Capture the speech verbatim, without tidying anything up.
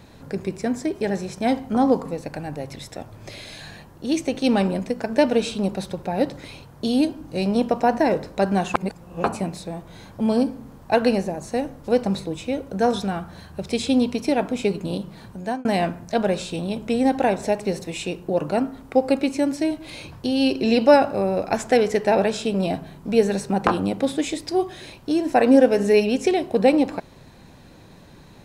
компетенции и разъясняют налоговое законодательство. Есть такие моменты, когда обращения поступают и не попадают под нашу компетенцию. Мы, организация, в этом случае должна в течение пяти рабочих дней данное обращение перенаправить в соответствующий орган по компетенции и либо э, оставить это обращение без рассмотрения по существу и информировать заявителя, куда необходимо.